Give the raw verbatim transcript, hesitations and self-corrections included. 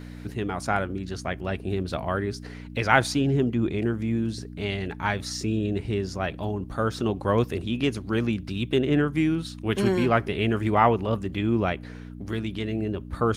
with him outside of me just like liking him as an artist is I've seen him do interviews and I've seen his like own personal growth, and he gets really deep in interviews, which mm. would be like the interview I would love to do, like really getting into personal